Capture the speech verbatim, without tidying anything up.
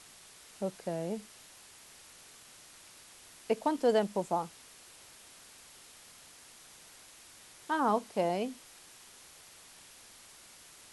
Okay. E quanto tempo fa? Ah, okay.